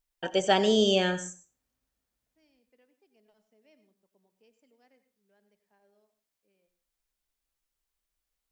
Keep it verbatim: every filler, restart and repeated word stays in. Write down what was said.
artesanías. Sí, pero viste que no se ve mucho, como que ese lugar es- lo han dejado, eh,